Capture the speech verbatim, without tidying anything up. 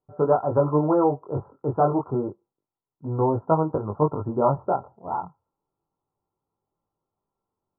Esto ya es algo nuevo, es, es algo que no estaba entre nosotros y ya va a estar. Wow.